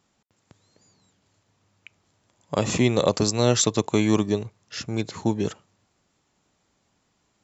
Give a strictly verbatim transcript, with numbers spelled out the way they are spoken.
афина а ты знаешь что такое юрген шмидхубер